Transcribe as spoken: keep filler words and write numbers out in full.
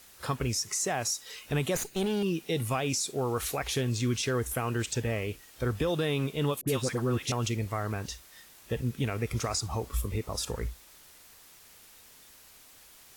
company's success. And I guess any advice or reflections you would share with founders today that are building in what feels like a really challenging environment, that, you know, they can draw some hope from PayPal's story.